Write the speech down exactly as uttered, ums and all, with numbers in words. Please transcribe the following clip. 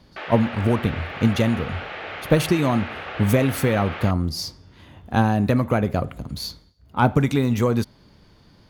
or voting in general, especially on welfare outcomes and democratic outcomes. I particularly enjoy this